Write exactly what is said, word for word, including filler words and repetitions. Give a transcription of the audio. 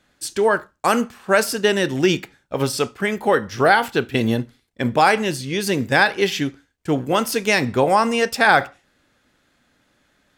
historic, unprecedented leak of a Supreme Court draft opinion, and Biden is using that issue to once again go on the attack.